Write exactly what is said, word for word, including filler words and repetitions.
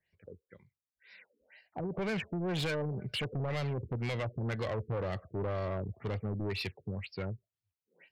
z treścią. Ale powiem szczerze, że przekonała mnie podmowa samego autora, która, która znajduje się w książce.